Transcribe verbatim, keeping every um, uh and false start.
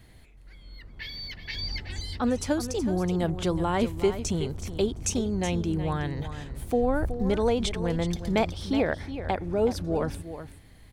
On the toasty morning of July fifteenth, eighteen ninety-one, four middle-aged women met here at Rose Wharf